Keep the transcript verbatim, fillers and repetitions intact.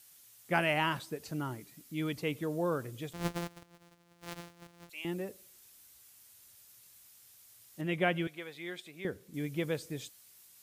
God, I ask that tonight you would take your word and just understand it. And that, God, you would give us ears to hear. You would give us this